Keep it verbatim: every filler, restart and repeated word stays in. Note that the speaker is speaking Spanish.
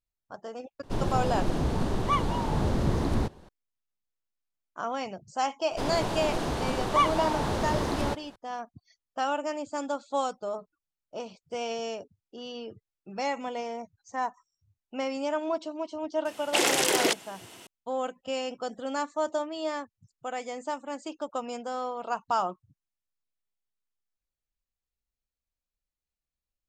Va a tener un ratito para hablar. Ah, bueno, ¿sabes qué? No, es que me dio como una nostalgia ahorita. Estaba organizando fotos, este, y vémosle, o sea, me vinieron muchos, muchos, muchos recuerdos a la cabeza, porque encontré una foto mía por allá en San Francisco comiendo raspado.